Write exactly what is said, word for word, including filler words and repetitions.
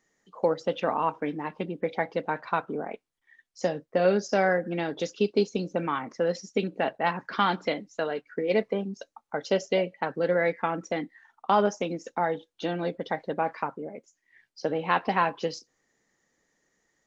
course that you're offering, that could be protected by copyright. So those are, you know, just keep these things in mind. So this is things that, that have content. So like creative things, artistic, have literary content, all those things are generally protected by copyrights. So they have to have just